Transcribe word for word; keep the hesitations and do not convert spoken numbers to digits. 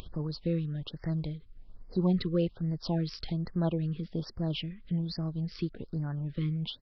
but was very much offended. He went away from the Tsar's tent muttering his displeasure and resolving secretly on revenge.